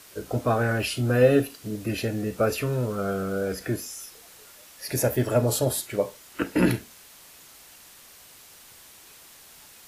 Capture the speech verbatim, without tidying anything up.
Comparé à un Chimaev qui déchaîne les passions, euh, est-ce que est-ce que ça fait vraiment sens, tu vois?